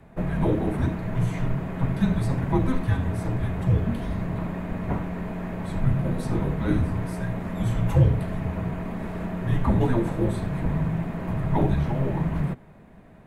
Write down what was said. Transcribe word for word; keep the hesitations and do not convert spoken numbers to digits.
Non, en fait, monsieur, la tête ne s'appelle pas Tolkien, elle s'appelait Tolkien. C'est plus prononcé à l'anglaise, c'est monsieur Tolkien. Mais comme on est en France, et que la plupart des gens